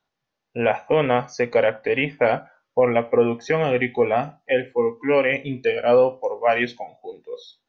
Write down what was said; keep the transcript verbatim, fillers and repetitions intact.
La zona se caracteriza por la producción agrícola, el folclore integrado por varios conjuntos.